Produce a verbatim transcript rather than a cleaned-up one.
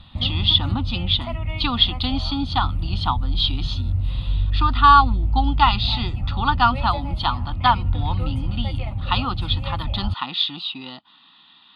执什么精神？就是真心向李小文学习。说他武功盖世，除了刚才我们讲的淡泊名利，还有就是他的真才实学。